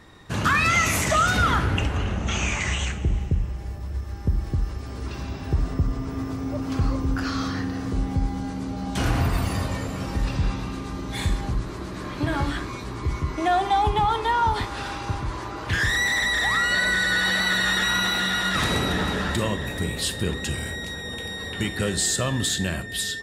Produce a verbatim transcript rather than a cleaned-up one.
Dog face filter. Because some snaps